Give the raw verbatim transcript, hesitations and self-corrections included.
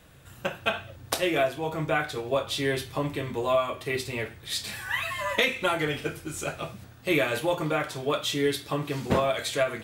Hey guys, welcome back to What Cheers Pumpkin Blowout Tasting I'm not gonna get this out. Hey guys, welcome back to What Cheers Pumpkin Blowout Extravaganza.